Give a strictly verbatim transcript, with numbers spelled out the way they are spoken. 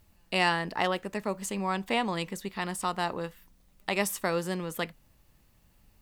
And I like that they're focusing more on family, because we kind of saw that with, I guess Frozen was like